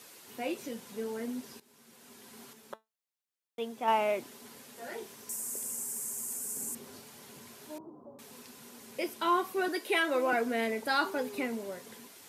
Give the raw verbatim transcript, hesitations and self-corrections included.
Faces, villains. I'm getting tired. Good. It's all for the camera work, man. It's all for the camera work.